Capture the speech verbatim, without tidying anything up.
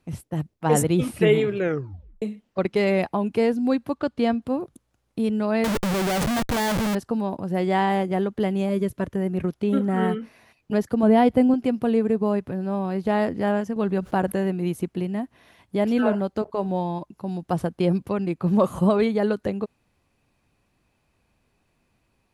Está Es padrísimo. increíble. Porque aunque es muy poco tiempo y no es, o ya es una clase, no es como, o sea, ya, ya lo planeé, ya es parte de mi rutina, Ujú. no es como de, ay, tengo un tiempo libre y voy, pues no, es ya, ya se volvió parte de mi disciplina, ya ni lo Claro. noto como, como pasatiempo ni como hobby, ya lo tengo